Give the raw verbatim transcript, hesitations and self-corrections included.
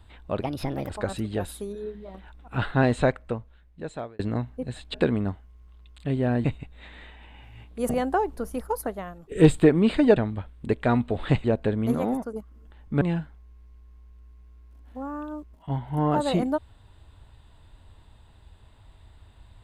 organizando las casillas. casillas. Ajá, exacto. Ya sabes, ¿no? Sí. Eso ya terminó. Ella, ella. ¿Y estudiando tus hijos o ya no? Este, mi hija ya chamba, de campo, ya terminó. ¿Ella qué estudia? Venía. Wow. Ajá, sí.